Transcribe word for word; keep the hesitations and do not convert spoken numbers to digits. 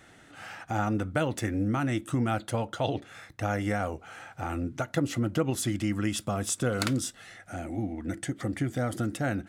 and the belting Mane Kuma Tokol Tayao, and that comes from a double C D released by Stearns, uh, ooh, from two thousand ten.